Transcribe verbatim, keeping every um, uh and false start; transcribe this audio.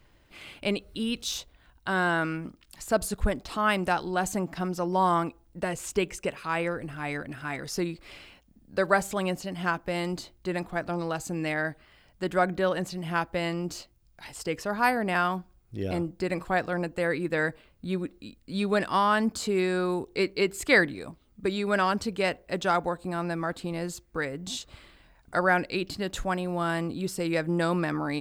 And each um, subsequent time that lesson comes along, the stakes get higher and higher and higher. So you, the wrestling incident happened, didn't quite learn the lesson there. The drug deal incident happened, stakes are higher now, yeah. and didn't quite learn it there either. You you went on to, it, it scared you, but you went on to get a job working on the Martinez Bridge. Around eighteen to twenty-one, you say you have no memory